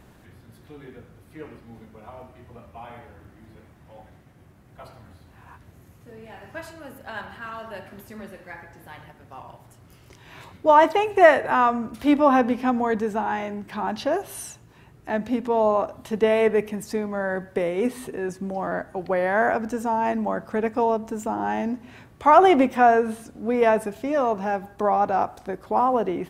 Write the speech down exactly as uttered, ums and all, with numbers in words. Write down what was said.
It's, it's clearly that the field is moving, but how are the people that buy it or use it evolving? Customers. So yeah, the question was um, how the consumers of graphic design have evolved. Well, I think that um, people have become more design conscious, and people today, the consumer base is more aware of design, more critical of design, partly because we as a field have brought up the quality